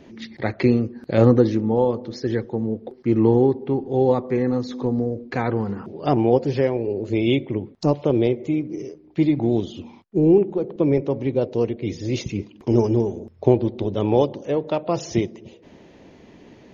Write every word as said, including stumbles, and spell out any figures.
para quem anda de moto, seja como piloto ou apenas como carona? A moto já é um veículo altamente perigoso. O único equipamento obrigatório que existe no, no condutor da moto é o capacete.